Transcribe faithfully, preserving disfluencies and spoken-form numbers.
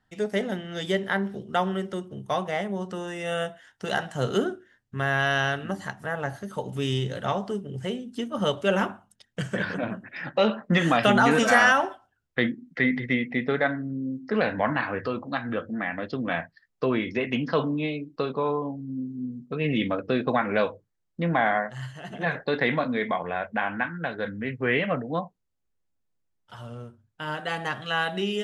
Thì tôi thấy là người dân ăn cũng đông nên tôi cũng có ghé vô tôi ờ, tôi ăn thử, mà nó thật ra là cái khẩu vị ở đó tôi cũng thấy chưa có hợp cho lắm. Ơ nhưng mà Còn hình ông như thì là sao? thì thì thì thì, thì tôi đang, tức là món nào thì tôi cũng ăn được, mà nói chung là tôi dễ tính không ấy, tôi có có cái gì mà tôi không ăn được đâu. Nhưng mà ý là tôi thấy mọi người bảo là Đà Nẵng là gần với Huế mà đúng không? Ờ, à, Đà Nẵng là đi